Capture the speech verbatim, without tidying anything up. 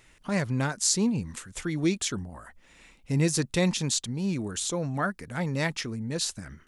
I have not seen him for three weeks or more, and his attentions to me were so marked I naturally missed them.